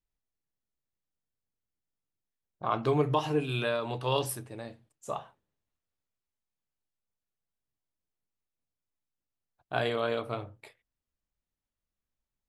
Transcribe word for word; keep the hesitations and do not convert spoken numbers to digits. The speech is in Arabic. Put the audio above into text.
عندهم البحر المتوسط هناك، صح؟ ايوه ايوه فاهمك.